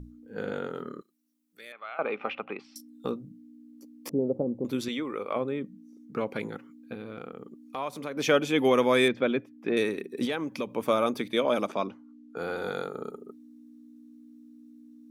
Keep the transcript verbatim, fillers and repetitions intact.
Uh, vad är det i första pris? trehundrafemton tusen euro. Ja, det är bra pengar. Uh, ja, som sagt, det kördes ju igår och var ju ett väldigt uh, jämnt lopp på förhand tyckte jag i alla fall. Uh,